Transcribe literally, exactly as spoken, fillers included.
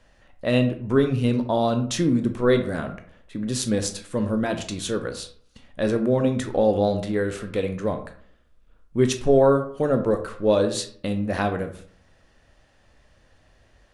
and bring him on to the parade ground to be dismissed from Her Majesty's service, as a warning to all volunteers for getting drunk, which poor Hornabrook was in the habit of.